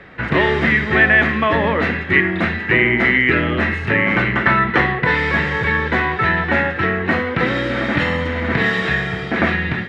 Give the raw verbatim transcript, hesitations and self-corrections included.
Told you anymore, it could be unseen.